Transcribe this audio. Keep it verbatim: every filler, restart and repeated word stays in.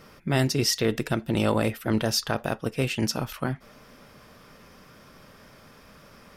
Manzi steered the company away from desktop application software.